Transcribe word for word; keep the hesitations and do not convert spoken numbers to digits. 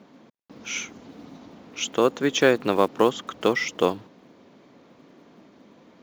что отвечает на вопрос кто что